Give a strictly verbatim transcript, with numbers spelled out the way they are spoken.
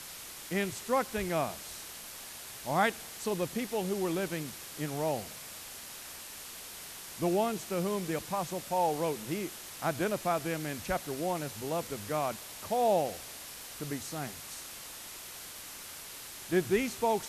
instructing us. All right? So the people who were living in Rome, the ones to whom the Apostle Paul wrote, he identified them in chapter one as beloved of God, called to be saints. Did these folks